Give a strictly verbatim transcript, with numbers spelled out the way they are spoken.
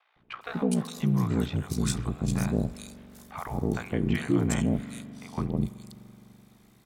초대석 손님으로 사진을 모셨었는데 바로 딱 일주일 만에 이곳